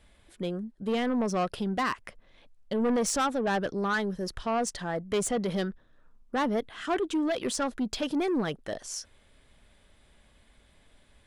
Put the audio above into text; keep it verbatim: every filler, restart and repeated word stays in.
evening, the animals all came back, and when they saw the rabbit lying with his paws tied, they said to him, "Rabbit, how did you let yourself be taken in like this?"